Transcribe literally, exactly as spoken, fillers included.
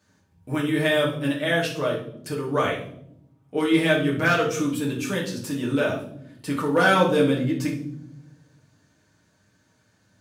when you have an airstrike to the right, or you have your battle troops in the trenches to your left, to corral them and get to